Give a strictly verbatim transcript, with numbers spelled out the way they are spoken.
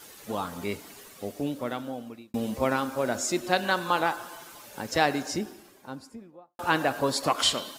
bwange okunkolamu omulimu mpola mpola sitanamala akyali ki I'm still under construction.